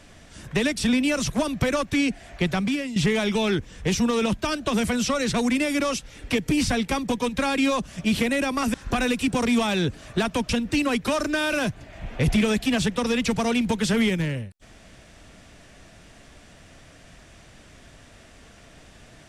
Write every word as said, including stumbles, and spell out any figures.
del ex Liniers Juan Perotti, que también llega al gol. Es uno de los tantos defensores aurinegros que pisa el campo contrario y genera más para el equipo rival. La Tocentino, hay córner, es tiro de esquina, sector derecho para Olimpo que se viene.